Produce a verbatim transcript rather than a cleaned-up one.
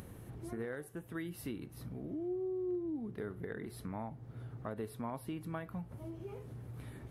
So there's the three seeds. Ooh, they're very small. Are they small seeds, Michael? Mm-hmm.